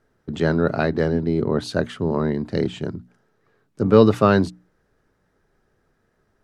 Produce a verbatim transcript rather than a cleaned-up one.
gender identity or sexual orientation. The bill defines